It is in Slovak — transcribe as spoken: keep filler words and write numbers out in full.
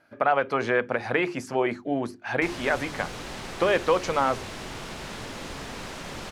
Práve to, že pre hriechy svojich úst, hriechy jazyka, to je to, čo nás